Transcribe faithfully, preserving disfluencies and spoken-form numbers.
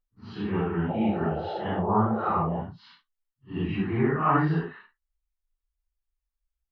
together in Idris and Juan comments, "Did you hear, Isaac?"